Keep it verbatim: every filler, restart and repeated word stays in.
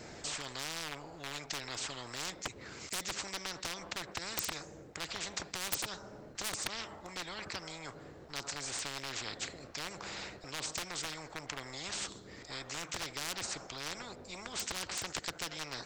nacional ou internacionalmente, é de fundamental importância para que a gente possa traçar o melhor caminho na transição energética. Então, nós temos aí um compromisso é, de entregar esse plano e mostrar que Santa Catarina